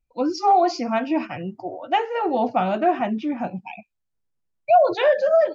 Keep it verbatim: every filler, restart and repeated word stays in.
我是说我喜欢去韩国，但是我反而对韩剧很还，因为我觉得就是